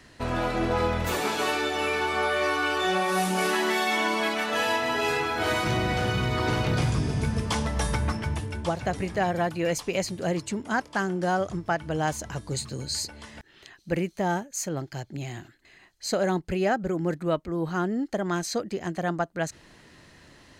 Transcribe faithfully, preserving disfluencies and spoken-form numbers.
Warta Berita Radio S B S untuk hari Jumat tanggal empat belas Agustus. Berita selengkapnya. Seorang pria berumur dua puluhan termasuk di antara empat belas